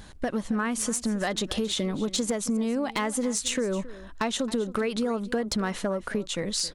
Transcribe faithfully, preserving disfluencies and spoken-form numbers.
But with my system of education, which is as new as it is true, I shall do a great deal of good to my fellow creatures.